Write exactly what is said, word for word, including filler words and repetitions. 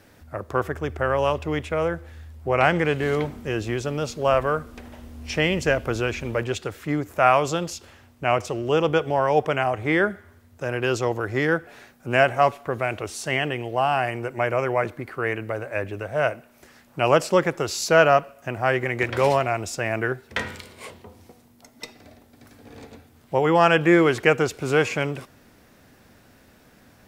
are perfectly parallel to each other. What I'm going to do is, using this lever, change that position by just a few thousandths. Now it's a little bit more open out here than it is over here, and that helps prevent a sanding line that might otherwise be created by the edge of the head. Now let's look at the setup and how you're going to get going on a sander. What we want to do is get this positioned